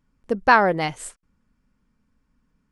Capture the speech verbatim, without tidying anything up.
The Baroness.